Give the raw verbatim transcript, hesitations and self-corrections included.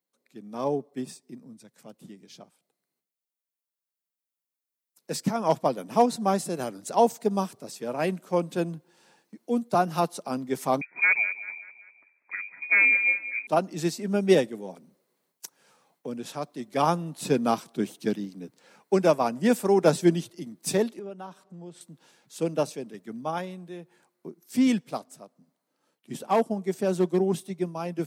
genau bis in unser Quartier geschafft. Es kam auch bald ein Hausmeister, der hat uns aufgemacht, dass wir rein konnten. Und dann hat es angefangen. Dann ist es immer mehr geworden. Und es hat die ganze Nacht durchgeregnet. Und da waren wir froh, dass wir nicht im Zelt übernachten mussten, sondern dass wir in der Gemeinde viel Platz hatten. Die ist auch ungefähr so groß, die Gemeinde,